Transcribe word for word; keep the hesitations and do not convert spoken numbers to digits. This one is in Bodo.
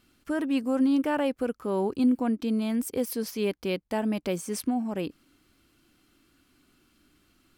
फोर बिगुरनि गारायफोरखौ इनकन्टिनेन्स एस'सिएटेड डार्मेटाइटिस महरै